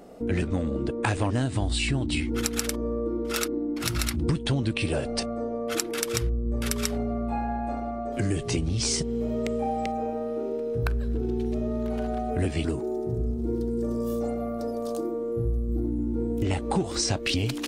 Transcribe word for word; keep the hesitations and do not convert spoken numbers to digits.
Le monde avant l'invention du bouton de culotte. Le tennis. Le vélo. La course à pied.